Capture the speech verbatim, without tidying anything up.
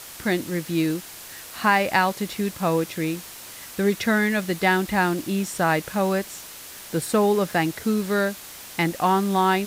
print review, high-altitude poetry, the return of the Downtown East Side Poets, the Soul of Vancouver, and online